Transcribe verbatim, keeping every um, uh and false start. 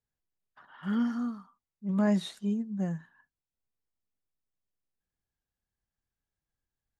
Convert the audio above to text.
Ah, imagina.